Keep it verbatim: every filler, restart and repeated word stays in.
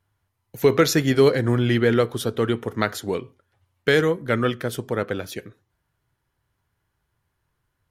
Fue perseguido en un libelo acusatorio por Maxwell, pero ganó el caso por apelación.